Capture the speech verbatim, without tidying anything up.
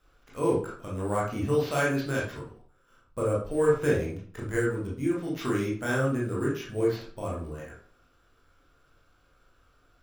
Oak on the rocky hillside is natural, but a poor thing compared with the beautiful tree found in the rich, moist bottomland.